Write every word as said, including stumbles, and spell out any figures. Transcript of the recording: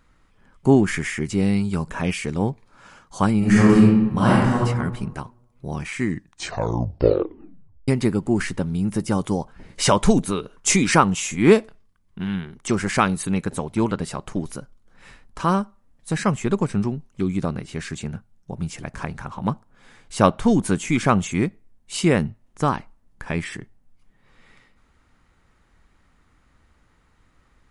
故事时间又开始喽，欢迎收听麦钱儿频道，我是钱儿宝。今天这个故事的名字叫做小兔子去上学。嗯，就是上一次那个走丢了的小兔子，他在上学的过程中又遇到哪些事情呢？我们一起来看一看好吗？小兔子去上学，现在开始。